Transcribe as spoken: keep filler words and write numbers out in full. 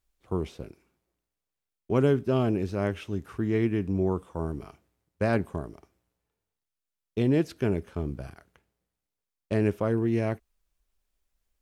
person. What I've done is actually created more karma, bad karma, and it's going to come back. And if I react